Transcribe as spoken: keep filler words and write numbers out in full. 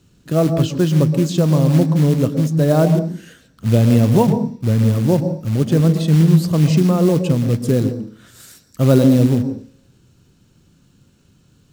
נקרא לפשפש בכיס שם עמוק מאוד, להכניס את היד, ואני אבוא, ואני אבוא, למרות שהבנתי שמינוס חמישים מעלות שם בצל, אבל אני אבוא.